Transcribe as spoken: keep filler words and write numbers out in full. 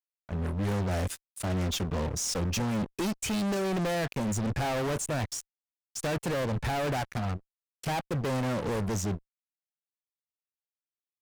on your real life financial goals. So join eighteen million Americans and empower what's next. Start today at empower dot com. Tap the banner or visit